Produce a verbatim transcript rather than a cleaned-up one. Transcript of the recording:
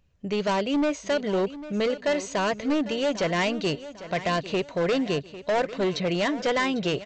दिवाली में सब लोग मिलकर साथ में दिए जलाएंगे, पटाखे फोड़ेंगे और फुलझड़ियाँ जलाएंगे।